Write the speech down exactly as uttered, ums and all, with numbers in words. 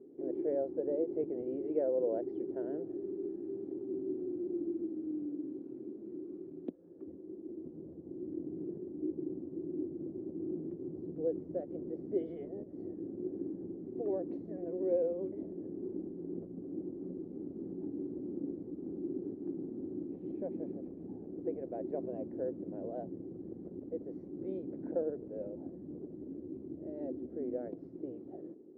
in the trails today, taking it easy, got a little extra time. Split second decisions, forks in the road. I'm thinking about jumping that curb to my left. It's a steep curb though. Yeah, it's pretty darn steep.